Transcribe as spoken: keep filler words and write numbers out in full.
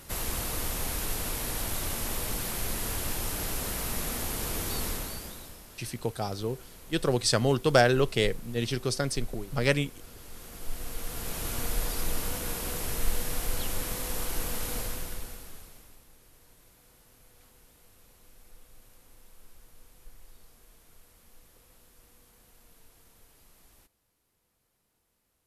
Specifico caso, io trovo che sia molto bello che nelle circostanze in cui magari